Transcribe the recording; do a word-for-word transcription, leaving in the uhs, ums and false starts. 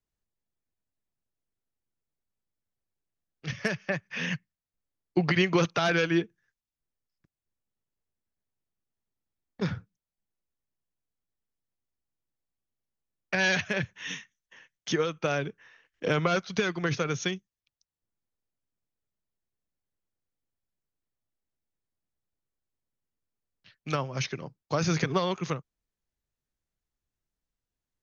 O gringo otário ali. É, que otário. É, mas tu tem alguma história assim? Não, acho que não. Quase certeza que não. Não, não, que foi não.